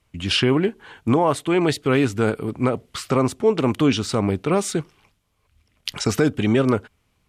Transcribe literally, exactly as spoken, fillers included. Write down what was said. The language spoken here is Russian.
дешевле, ну а стоимость проезда с транспондером той же самой трассы составит примерно